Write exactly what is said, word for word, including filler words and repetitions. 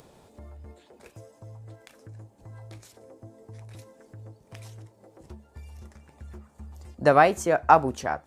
Давайте обучаться.